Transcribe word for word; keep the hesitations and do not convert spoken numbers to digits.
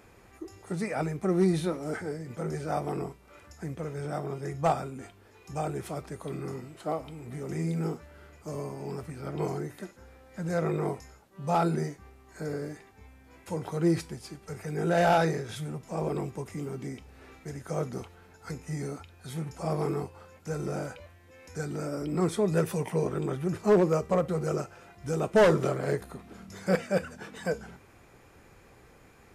così all'improvviso eh, improvvisavano, improvvisavano dei balli, balli fatti con non so, un violino o una fisarmonica, ed erano balli eh, folcloristici, perché nelle A I E sviluppavano un pochino di, mi ricordo anch'io, sviluppavano del, del, non solo del folklore, ma sviluppavano da, proprio della, della polvere, ecco.